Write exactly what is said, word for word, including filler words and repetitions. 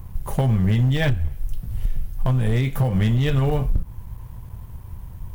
Kominje. Han er i Kominje nå.